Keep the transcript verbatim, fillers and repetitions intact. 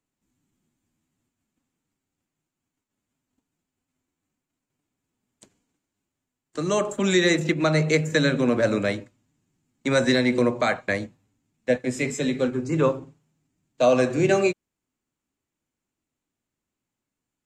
তো not fully receive মানে Excel এর কোনো ভ্যালু নাই, ইমাজিনারি কোনো পার্ট নাই, that means Excel equal to zero. তাহলে দুই নং